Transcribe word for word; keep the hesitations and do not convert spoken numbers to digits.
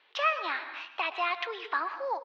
这样呀，大家注意防护。